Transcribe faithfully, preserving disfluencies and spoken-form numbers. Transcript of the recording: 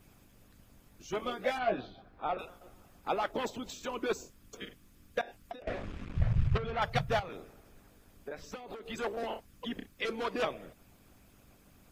Je m'engage à, à la construction de, de la capitale, des centres qui seront équipés et modernes,